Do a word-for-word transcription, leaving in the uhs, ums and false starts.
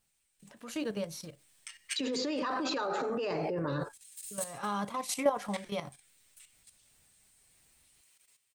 它不是一个电器。就是所以它不需要充电，对吗？对啊、呃，它需要充电。